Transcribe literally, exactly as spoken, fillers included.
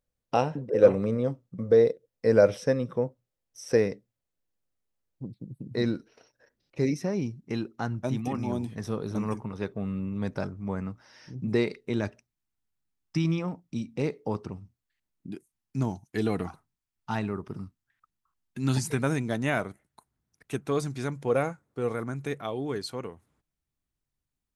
A, el Veo. aluminio, B, el arsénico, C, el... ¿Qué dice ahí? El antimonio. Antimonio. Eso, eso no lo Anti- conocía como un metal. Bueno. Ujú. D, el actinio y E, otro. Yo- No, el oro. Ah, el oro, perdón. Nos Ok. intentan engañar, que todos empiezan por A, pero realmente A U es oro.